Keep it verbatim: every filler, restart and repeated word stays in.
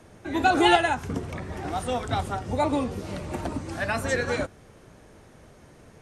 Bukan gul ada. Masuk, masuk. Bukan gul. Eh, nasi ada.